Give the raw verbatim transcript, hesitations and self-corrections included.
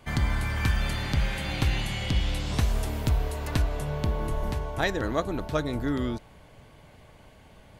Hi there and welcome to Plugin Gurus.